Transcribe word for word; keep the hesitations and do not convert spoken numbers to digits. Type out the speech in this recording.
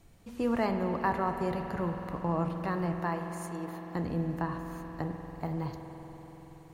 Beth yw'r enw a roddir y grŵp o organebau sydd yn unfath yn enetig?